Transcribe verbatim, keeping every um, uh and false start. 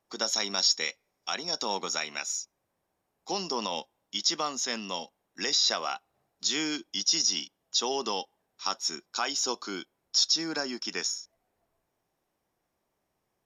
くださいましてありがとうございます。今度のいちばん線の列車はじゅういちじちょうど発快速土浦行きです。